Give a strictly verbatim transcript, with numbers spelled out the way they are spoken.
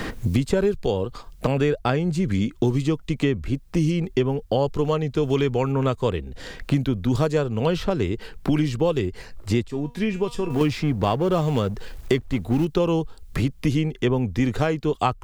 বিচারের পর তাঁদের আইনজীবী অভিযোগটিকে ভিত্তিহীন এবং অপ্রমাণিত বলে বর্ণনা করেন, কিন্তু দু হাজার নয় সালে পুলিশ বলে যে চৌত্রিশ বছর বয়সী বাবর আহমদ একটি গুরুতর, ভিত্তিহীন এবং দীর্ঘায়িত